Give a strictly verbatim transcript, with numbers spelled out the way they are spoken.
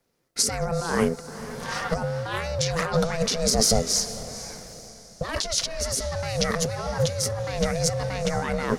Say remind. Remind you how great Jesus is. Not just Jesus in the manger, because we all love Jesus in the manger. He's in the manger right now.